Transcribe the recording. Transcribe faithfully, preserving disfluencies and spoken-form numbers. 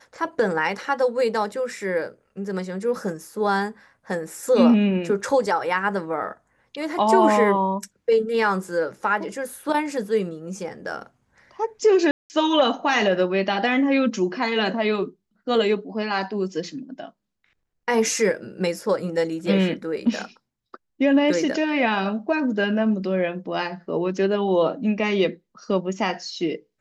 它本来它的味道就是你怎么形容，就是很酸、很涩，就嗯，是臭脚丫的味儿，因为它就是哦，被那样子发酵，就是酸是最明显的。它就是馊了坏了的味道，但是它又煮开了，它又喝了又不会拉肚子什么的。哎，是没错，你的理解是嗯。对的，原来是对的。这样，怪不得那么多人不爱喝。我觉得我应该也喝不下去。